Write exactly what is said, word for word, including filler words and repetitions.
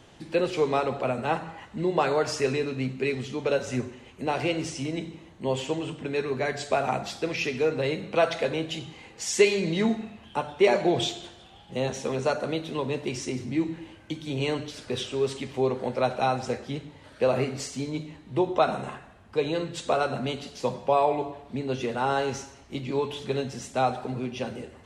e transformaram o Paraná no maior celeiro de empregos do Brasil. E na Renecine, nós somos o primeiro lugar disparado. Estamos chegando aí praticamente cem mil até agosto. Né? São exatamente noventa e seis mil e quinhentas pessoas que foram contratadas aqui pela Renecine do Paraná, ganhando disparadamente de São Paulo, Minas Gerais e de outros grandes estados como Rio de Janeiro.